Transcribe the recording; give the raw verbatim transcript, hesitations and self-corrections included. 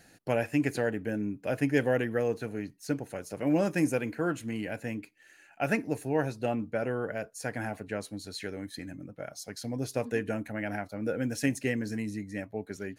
but I think it's already been, I think they've already relatively simplified stuff. And one of the things that encouraged me, I think, I think LaFleur has done better at second half adjustments this year than we've seen him in the past. Like some of the stuff they've done coming out of halftime. I mean, the Saints game is an easy example because they